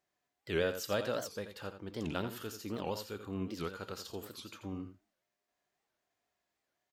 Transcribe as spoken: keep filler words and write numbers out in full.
Der zweite Aspekt hat mit den langfristigen Auswirkungen dieser Katastrophe zu tun.